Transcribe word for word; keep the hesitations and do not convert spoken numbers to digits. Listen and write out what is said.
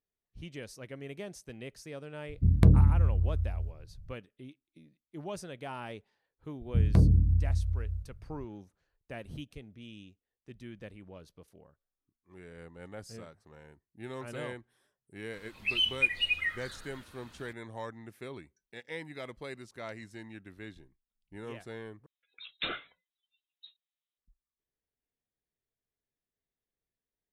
he just, like, I mean, against the Knicks the other night, I, I don't know what that was, but it, it wasn't a guy who was desperate to prove that he can be the dude that he was before. Yeah, man, that sucks, yeah. man. You know what I'm I saying? Know. Yeah, it, but but that stems from trading Harden to Philly. And, and you got to play this guy. He's in your division. You know yeah. what I'm saying?